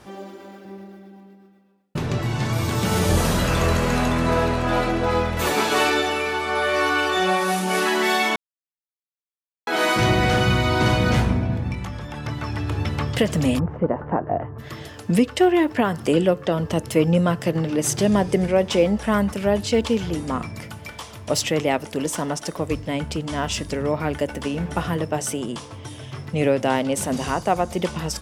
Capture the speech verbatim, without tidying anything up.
ප්‍රථමයෙන් සිරස්තල. Victoria ප්‍රාන්තයේ lockdown තත්ත්වය නිමා කරන ලෙසට මධ්‍යම රජයෙන් ප්‍රාන්ත රජයට ඉල්ලීමක්. ඔස්ට්‍රේලියාව තුළ සමස්ත කොවිඩ් නයින්ටීන් ආශ්‍රිත රෝහල්ගත වීම පහළ බසී. නිරෝධායනය සඳහා තවත් ඉඩ පහසු